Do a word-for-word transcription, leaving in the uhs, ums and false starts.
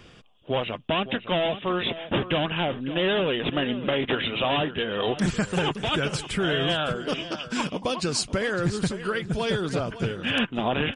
was a bunch of golfers who don't have nearly as many majors as I do. That's true. A bunch of spares. There's some great players out there. Not as